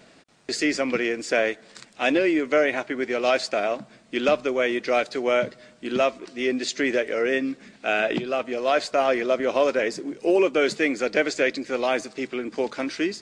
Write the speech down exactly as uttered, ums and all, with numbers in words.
To see somebody and say, I know you're very happy with your lifestyle, you love the way you drive to work, you love the industry that you're in, uh, you love your lifestyle, you love your holidays. All of those things are devastating to the lives of people in poor countries.